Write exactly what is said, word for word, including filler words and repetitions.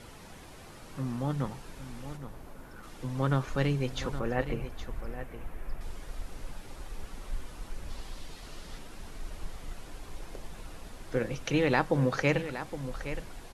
Un mono, un mono. Un mono afuera y de chocolate. De chocolate. Pero escríbela, pues mujer. Escríbela, pues mujer.